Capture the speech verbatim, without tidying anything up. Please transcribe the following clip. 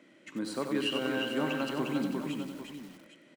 Myślmy sobie, że wiąże nas powinność.